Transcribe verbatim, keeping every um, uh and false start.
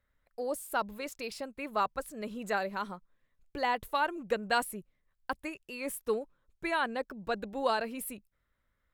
ਉਸ subway station 'ਤੇ ਵਾਪਸ ਨਹੀਂ ਜਾ ਰਿਹਾ ਹਾਂ। ਪਲੇਟਫਾਰਮ ਗੰਦਾ ਸੀ ਅਤੇ ਇਸ ਤੋਂ ਭਿਆਨਕ ਬਦਬੂ ਆ ਰਹੀ ਸੀ।